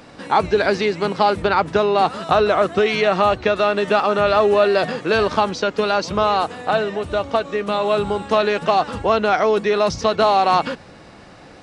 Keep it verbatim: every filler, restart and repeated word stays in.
عبد العزيز بن خالد بن عبد الله العطية. هكذا نداؤنا الأول للخمسة الأسماء المتقدمة والمنطلقة، ونعود إلى الصدارة.